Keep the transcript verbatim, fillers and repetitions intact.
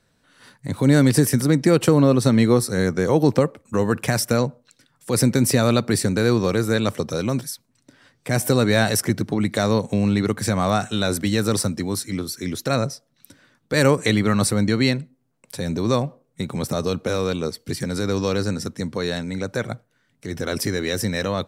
En junio de mil seiscientos veintiocho, uno de los amigos eh, de Oglethorpe, Robert Castell, fue sentenciado a la prisión de deudores de la flota de Londres. Castell había escrito y publicado un libro que se llamaba Las villas de los antiguos ilustradas, pero el libro no se vendió bien, se endeudó, y como estaba todo el pedo de las prisiones de deudores en ese tiempo allá en Inglaterra, que literal si debías dinero a